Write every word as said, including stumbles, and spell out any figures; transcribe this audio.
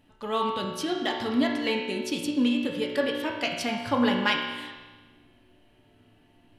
Chrome tuần trước đã thống nhất lên tiếng chỉ trích Mỹ thực hiện các biện pháp cạnh tranh không lành mạnh